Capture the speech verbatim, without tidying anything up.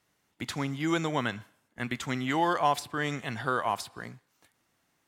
between you and the woman, and between your offspring and her offspring.